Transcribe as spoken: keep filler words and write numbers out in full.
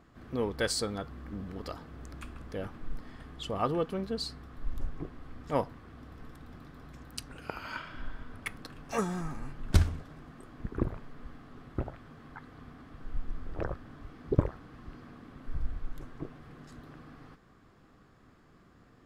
No, that's uh, not water. There. So how do I drink this? Oh.